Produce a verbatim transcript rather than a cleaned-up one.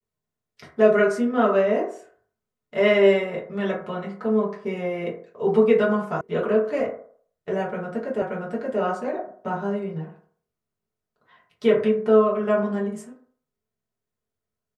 La próxima vez eh, me la pones como que un poquito más fácil. Yo creo que la pregunta que te, la pregunta que te va a hacer, vas a adivinar. ¿Quién pintó la Mona Lisa?